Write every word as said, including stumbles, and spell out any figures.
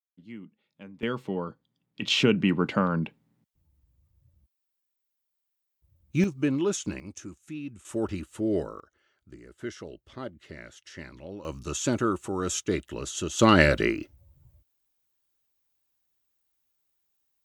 Ute, and therefore it should be returned. You've been listening to Feed forty-four, the official podcast channel of the Center for a Stateless Society.